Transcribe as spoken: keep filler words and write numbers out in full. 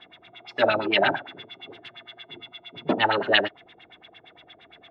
So, yeah. Now that